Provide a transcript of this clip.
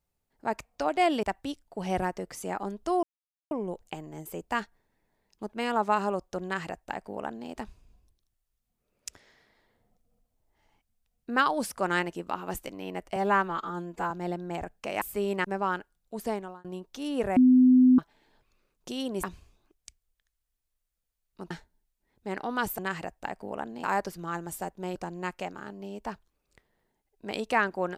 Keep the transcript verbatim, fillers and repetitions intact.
Vaikka todellisia pikkuherätyksiä on tullut ennen sitä, mutta me ei olla vaan haluttu nähdä tai kuulla niitä. Mä uskon ainakin vahvasti niin, että elämä antaa meille merkkejä. Siinä me vaan usein ollaan niin kiireisiä, kiinni, mutta meidän omassa nähdä tai kuulla niitä ajatusmaailmassa, että me ei ota näkemään niitä. Me ikään kuin